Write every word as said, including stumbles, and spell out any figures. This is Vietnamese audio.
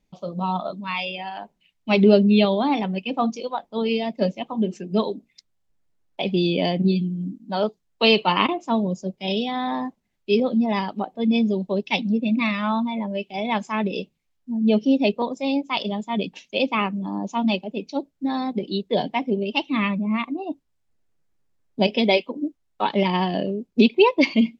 phở bò ở ngoài ờ, ngoài đường nhiều á, hay là mấy cái phông chữ bọn tôi ờ, thường sẽ không được sử dụng, tại vì ờ, nhìn nó quê quá. Sau một số cái ờ, ví dụ như là bọn tôi nên dùng phối cảnh như thế nào, hay là mấy cái làm sao để ờ, nhiều khi thầy cô sẽ dạy làm sao để dễ dàng ờ, sau này có thể chốt ờ, được ý tưởng các thứ với khách hàng chẳng hạn ấy. Mấy cái đấy cũng gọi là bí quyết.